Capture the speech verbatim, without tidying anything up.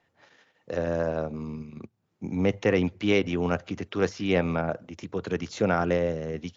ehm, mettere in piedi un'architettura S I E M di tipo tradizionale